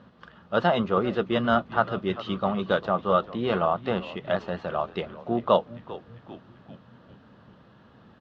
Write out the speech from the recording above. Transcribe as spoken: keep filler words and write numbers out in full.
而在 Android 这边呢，它特别提供一个叫做 D L S S L 点 Google。